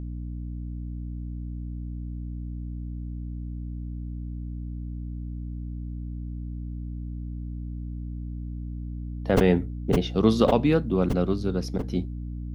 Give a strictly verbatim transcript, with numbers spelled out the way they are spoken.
تمام ماشي، رز ابيض ولا رز بسمتي؟